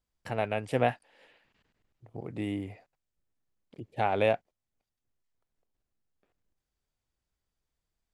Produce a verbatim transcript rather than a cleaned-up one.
ขนาดนั้นใช่ไหมโหดีอิจฉาเลยอะ